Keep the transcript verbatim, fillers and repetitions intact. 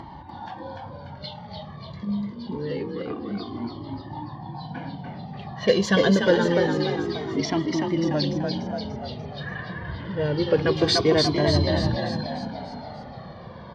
Sa isang ano pa lang yan. Sa isang protein bag. Grabe, pag napos tiran talaga.